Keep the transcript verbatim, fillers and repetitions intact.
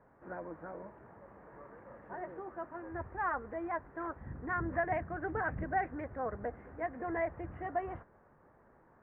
Prawo cało. Ale słucha pan naprawdę, jak to nam daleko, zobaczy, weźmie torbę, jak do Nety trzeba jeszcze